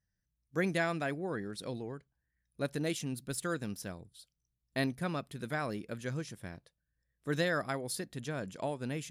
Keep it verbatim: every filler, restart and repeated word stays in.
Bring down thy warriors, O Lord. Let the nations bestir themselves, and come up to the valley of Jehoshaphat. For there I will sit to judge all the nations.